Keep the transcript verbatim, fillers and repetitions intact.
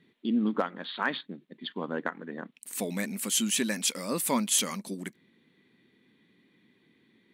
inden udgangen af seksten, at de skulle have været i gang med det her. Formanden for Sydsjællands Ørredfond, Søren Grote